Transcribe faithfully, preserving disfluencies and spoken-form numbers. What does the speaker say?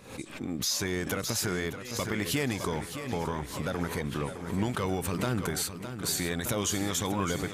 se tratase de papel higiénico, por dar un ejemplo. Nunca hubo faltantes. Si en Estados Unidos a uno le apetece